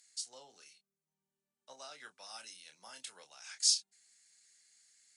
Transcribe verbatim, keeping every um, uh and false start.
Slowly, allow your body and mind to relax.